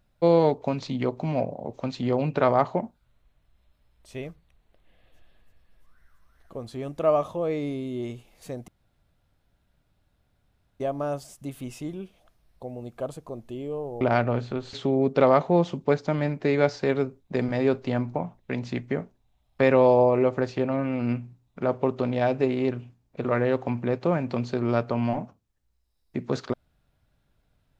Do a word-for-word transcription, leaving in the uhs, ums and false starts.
consiguió como, consiguió un trabajo. Sí, consiguió un trabajo y sentía más difícil comunicarse contigo. Claro, eso es, su trabajo supuestamente iba a ser de medio tiempo al principio, pero le ofrecieron la oportunidad de ir el horario completo, entonces la tomó y pues